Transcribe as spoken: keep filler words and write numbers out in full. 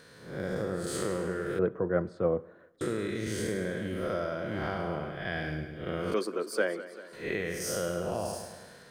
programs. So and goes without saying.